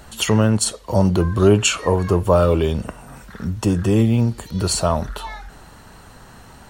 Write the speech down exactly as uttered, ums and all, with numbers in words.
Instruments on the bridge of the violin, deadening the sound.